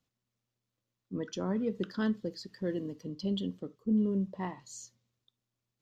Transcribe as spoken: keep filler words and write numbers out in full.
A majority of the conflicts occurred in the contention for Kunlun Pass.